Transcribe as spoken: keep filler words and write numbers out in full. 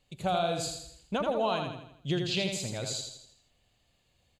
Because, number one, you're jinxing us.